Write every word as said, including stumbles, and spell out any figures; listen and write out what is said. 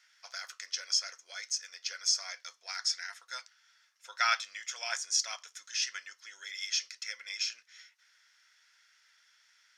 of African genocide of whites and the genocide of blacks in Africa, for God to neutralize and stop the Fukushima nuclear radiation contamination